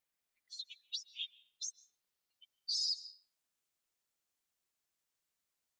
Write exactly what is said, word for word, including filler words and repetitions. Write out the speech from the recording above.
textures, shapes, images.